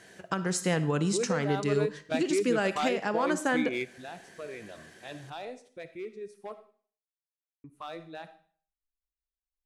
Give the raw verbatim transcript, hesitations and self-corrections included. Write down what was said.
understand what he's trying to do. You could just be like, hey, I want to send lakhs per annum, and highest package is five lakh.